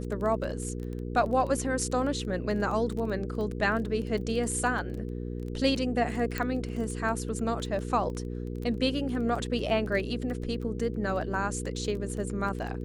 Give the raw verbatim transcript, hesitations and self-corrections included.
the robbers. But what was her astonishment when the old woman called Bounderby her dear son, pleading that her coming to his house was not her fault, and begging him not to be angry even if people did know at last that she was his mother,